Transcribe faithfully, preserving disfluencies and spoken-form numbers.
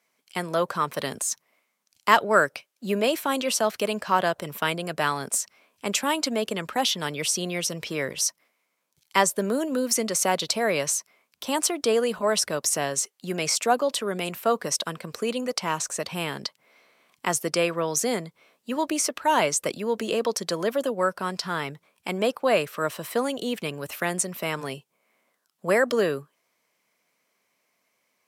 and low confidence. At work, you may find yourself getting caught up in finding a balance and trying to make an impression on your seniors and peers. As the moon moves into Sagittarius, Cancer Daily Horoscope says you may struggle to remain focused on completing the tasks at hand. As the day rolls in, you will be surprised that you will be able to deliver the work on time and make way for a fulfilling evening with friends and family. Wear blue.